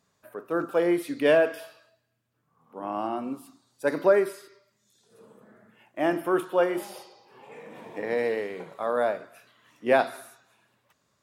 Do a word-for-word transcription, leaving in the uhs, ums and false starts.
For third place, you get bronze. Second place? And first place? Hey, all right. Yes.